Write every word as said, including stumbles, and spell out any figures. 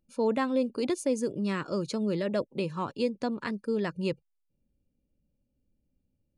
phố đang lên quỹ đất xây dựng nhà ở cho người lao động để họ yên tâm an cư lạc nghiệp.